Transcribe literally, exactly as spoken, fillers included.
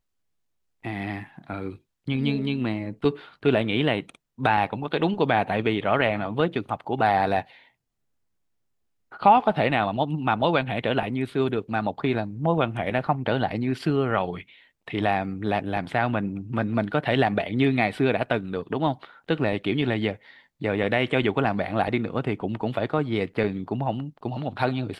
À, ừ, nhưng nhưng nhưng Ừ. mà tôi tôi lại nghĩ là bà cũng có cái đúng của bà, tại vì rõ ràng là với trường hợp của bà là khó có thể nào mà mối, mà mối quan hệ trở lại như xưa được, mà một khi là mối quan hệ đã không trở lại như xưa rồi thì làm làm làm sao mình mình mình có thể làm bạn như ngày xưa đã từng được, đúng không? Tức là kiểu như là giờ giờ giờ đây cho dù có làm bạn lại đi nữa thì cũng cũng phải có dè chừng, cũng không cũng không còn thân như hồi